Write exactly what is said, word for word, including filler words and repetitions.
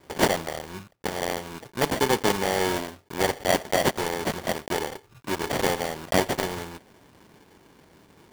London, and most people who know what a fat product is and how to get it, either serve on ice cream,